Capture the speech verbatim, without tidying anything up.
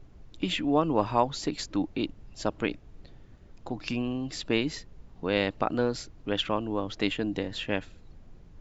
Each one will house six to eight separate cooking spaces where partners restaurants will station their chefs.